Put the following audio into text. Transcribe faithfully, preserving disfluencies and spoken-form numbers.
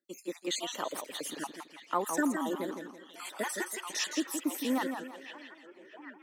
Ich die Geschichte aufgerissen habe. Außer meinem. Das hat sie mit spitzen Fingern.